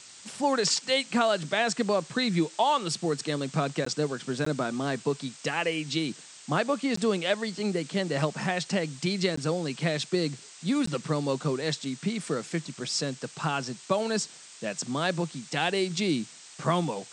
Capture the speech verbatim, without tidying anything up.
Florida State College basketball preview on the Sports Gambling Podcast Network, presented by my bookie dot a g. MyBookie is doing everything they can to help hashtag D J Ens only cash big. Use the promo code S G P for a fifty percent deposit bonus. That's my bookie dot a g, promo